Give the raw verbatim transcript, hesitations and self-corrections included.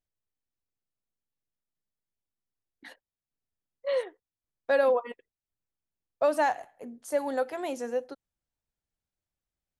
Pero bueno, o sea, según lo que me dices de tu...